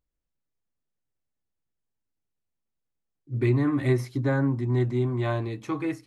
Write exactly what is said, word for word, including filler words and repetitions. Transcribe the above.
Benim eskiden dinlediğim, yani çok eski